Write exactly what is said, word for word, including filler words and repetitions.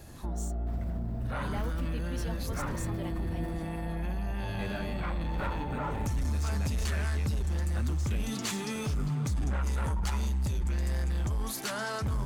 France. Elle a occupé plusieurs postes au sein de la compagnie. Elle a été la compagnie nationale israélienne, un employé